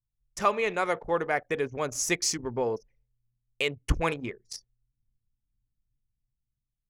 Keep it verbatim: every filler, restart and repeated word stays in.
Tell me another quarterback that has won six Super Bowls in twenty years.